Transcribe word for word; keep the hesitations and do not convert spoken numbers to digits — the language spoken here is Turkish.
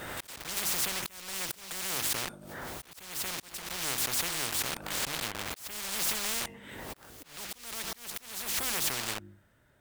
birisi seni kendine yakın görüyorsa, seni sempatik buluyorsa, seviyorsa, sevgisini dokunarak gösterirse şöyle söylerim.